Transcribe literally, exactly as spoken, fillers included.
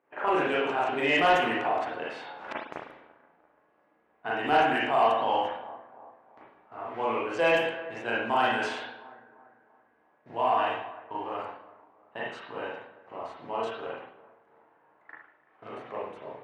The content will have to be the imaginary part of this. And the imaginary part of uh, one over z is then minus y over x squared plus y squared. That's problem solved.